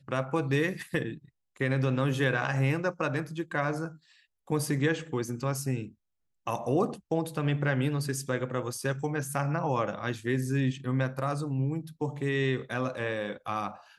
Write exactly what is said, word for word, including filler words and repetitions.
para poder, querendo ou não, gerar renda para dentro de casa, conseguir as coisas. Então, assim, a- outro ponto também para mim, não sei se pega para você, é começar na hora. Às vezes eu me atraso muito porque ela é a